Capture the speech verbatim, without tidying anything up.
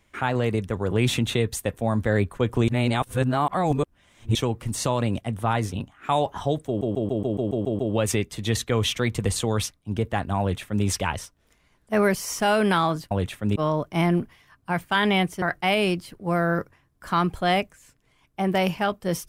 highlighted the relationships that form very quickly. Initial consulting, advising, how helpful was it to just go straight to the source and get that knowledge from these guys? They were so knowledgeable, from the- and our finances, our age, were complex, and they helped us